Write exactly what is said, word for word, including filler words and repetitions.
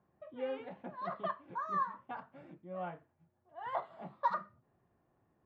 You're, you're like.